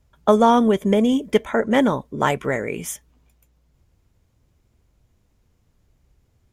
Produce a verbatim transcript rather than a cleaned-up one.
along with many departmental libraries.